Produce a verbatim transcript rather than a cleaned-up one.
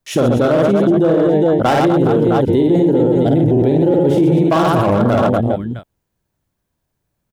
शंकराची उदय, राजेंद्र, देवेंद्र आणि भूपेंद्र अशी ही पाच भावंडां.